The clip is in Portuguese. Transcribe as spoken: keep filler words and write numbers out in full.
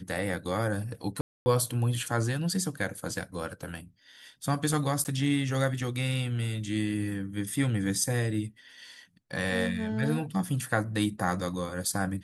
ideia agora. O que eu gosto muito de fazer, eu não sei se eu quero fazer agora também. Sou uma pessoa que gosta de jogar videogame, de ver filme, ver série. É, mas eu não Uhum. tô afim de ficar deitado agora, sabe?